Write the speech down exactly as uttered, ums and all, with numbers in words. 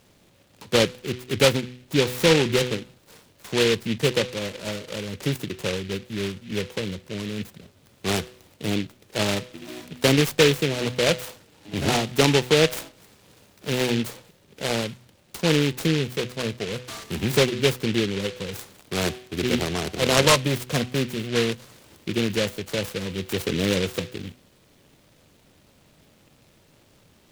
but it, it doesn't feel so different. Where if you pick up a, a, an acoustic guitar, that you're you're playing a foreign instrument. Right. And uh, Fender spacing on effects, mm-hmm. uh, jumbo frets, and uh, twenty-two instead of twenty-four, mm-hmm. so that this can be in the right place. Right. You get that harmonic. And I love these kind of features where you can adjust the test cell with just another stuff.